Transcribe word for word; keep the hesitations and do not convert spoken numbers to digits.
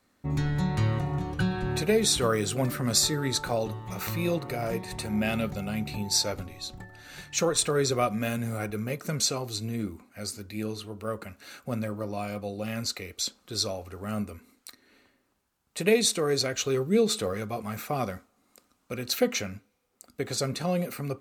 Today's story is one from a series called A Field Guide to Men of the nineteen seventies. Short stories about men who had to make themselves new as the deals were broken when their reliable landscapes dissolved around them. Today's story is actually a real story about my father, but it's fiction because I'm telling it from the